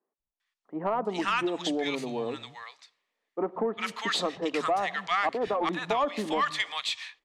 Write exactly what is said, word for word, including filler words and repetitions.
He had the most, had beautiful, the most beautiful woman, in the woman in the world. But of course, but of course he, can't, he take, can't take her back. I bet that would be far too much.